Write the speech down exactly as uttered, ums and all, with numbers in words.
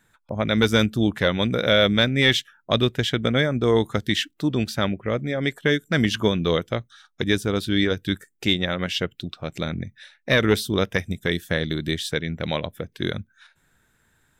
hanem ezen túl kell mond- menni, és adott esetben olyan dolgokat is tudunk számukra adni, amikre ők nem is gondoltak, hogy ezzel az ő életük kényelmesebb tudhat lenni. Erről szól a technikai fejlődés szerintem alapvetően.